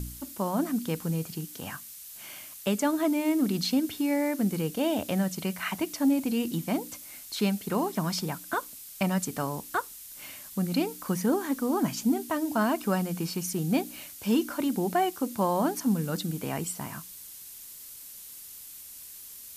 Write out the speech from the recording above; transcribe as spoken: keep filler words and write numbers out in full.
쿠폰 함께 보내드릴게요. 애정하는 우리 지엠피어 분들에게 에너지를 가득 전해드릴 이벤트 지엠피로 영어 실력 업, 에너지도 업! 오늘은 고소하고 맛있는 빵과 교환해 드실 수 있는 베이커리 모바일 쿠폰 선물로 준비되어 있어요.